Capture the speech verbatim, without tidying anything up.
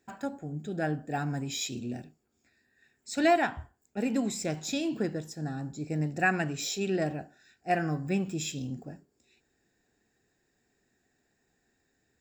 tratto appunto dal dramma di Schiller. Solera ridusse a cinque i personaggi, che nel dramma di Schiller erano venticinque.